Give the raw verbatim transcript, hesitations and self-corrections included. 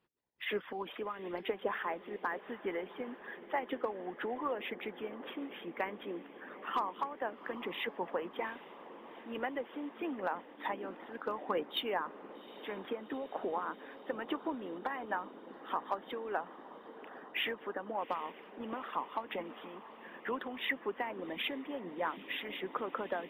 师父希望你们这些孩子把自己的心在这个五浊恶世之间清洗干净，好好的跟着师父回家。你们的心净了，才有资格回去啊！人间多苦啊，怎么就不明白呢？好好修了。师父的墨宝，你们好好珍惜，如同师父在你们身边一样，时时刻刻的